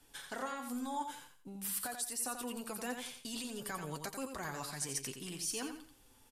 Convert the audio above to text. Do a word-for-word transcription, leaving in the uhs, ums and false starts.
равно в качестве сотрудников, да, или никому. Вот такое правило хозяйское. Или всем,